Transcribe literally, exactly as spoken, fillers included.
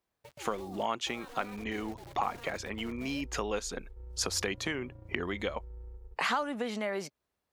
for launching a new podcast, and you need to listen. So stay tuned. Here we go. How do visionaries